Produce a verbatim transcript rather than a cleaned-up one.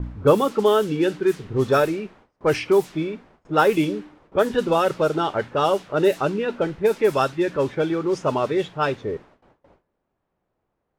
ગમકમાં નિયંત્રિત ધ્રુજારી, સ્પષ્ટોક્તિ, સ્લાઇડિંગ, કંઠદ્વાર પરના અટકાવ અને અન્ય કંઠ્ય કે વાદ્ય કૌશલ્યોનો સમાવેશ થાય છે.